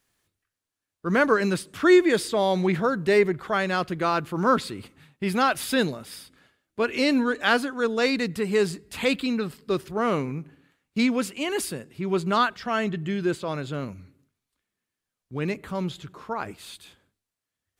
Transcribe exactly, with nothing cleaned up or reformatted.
Remember, in this previous psalm, we heard David crying out to God for mercy. He's not sinless. But in as it related to his taking to the throne, he was innocent. He was not trying to do this on his own. When it comes to Christ,